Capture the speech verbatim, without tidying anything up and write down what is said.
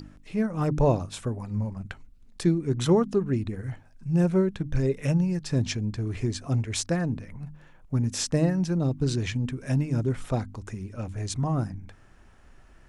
Here I pause for one moment to exhort the reader never to pay any attention to his understanding when it stands in opposition to any other faculty of his mind.